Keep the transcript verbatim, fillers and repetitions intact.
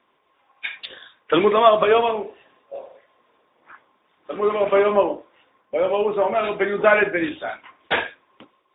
תלמוד אמר ביום ההוא. תלמוד אמר ביום ההוא. ביום ההוא זה אומר בי"ד בניסן.